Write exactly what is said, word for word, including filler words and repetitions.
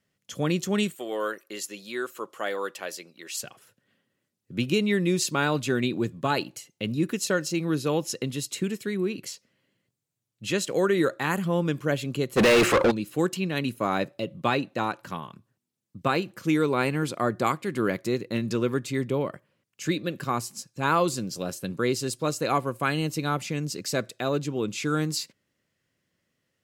twenty twenty-four is the year for prioritizing yourself. Begin your new smile journey with Byte, and you could start seeing results in just two to three weeks. Just order your at-home impression kit today for only fourteen ninety-five at byte dot com. Byte clear liners are doctor-directed and delivered to your door. Treatment costs thousands less than braces, plus they offer financing options, accept eligible insurance.